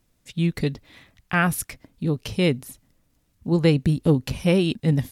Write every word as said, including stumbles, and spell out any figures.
If you could ask your kids, will they be okay in the